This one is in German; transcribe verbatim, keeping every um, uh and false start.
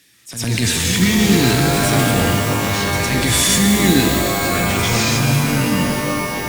Sein Gefühl, sein Gefühl.